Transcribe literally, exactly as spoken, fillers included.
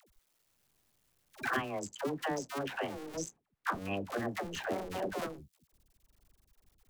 I has two personal friends. I'll make one of them trend their blue.